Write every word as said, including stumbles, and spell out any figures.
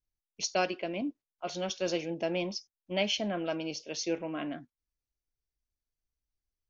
Històricament, els nostres ajuntaments neixen amb l'administració romana.